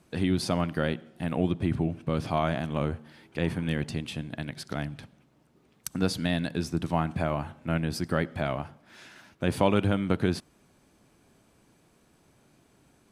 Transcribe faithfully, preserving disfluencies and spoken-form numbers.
He was someone great, and all the people, both high and low, gave him their attention and exclaimed, "This man is the divine power, known as the Great Power." They followed him because